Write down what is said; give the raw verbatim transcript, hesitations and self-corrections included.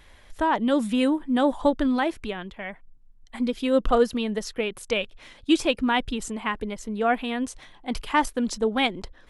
thought, no view, no hope in life beyond her. And if you oppose me in this great stake, you take my peace and happiness in your hands, and cast them to the wind,